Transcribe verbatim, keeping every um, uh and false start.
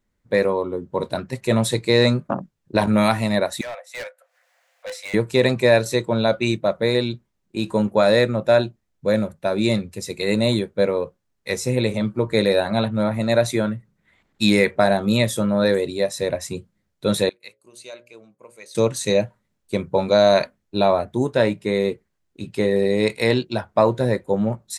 pero lo importante es que no se queden las nuevas generaciones, ¿cierto? Pues si ellos quieren quedarse con lápiz y papel y con cuaderno tal, bueno, está bien que se queden ellos, pero ese es el ejemplo que le dan a las nuevas generaciones y eh, para mí eso no debería ser así. Entonces, es crucial que un profesor sea quien ponga la batuta y que, y que dé él las pautas de cómo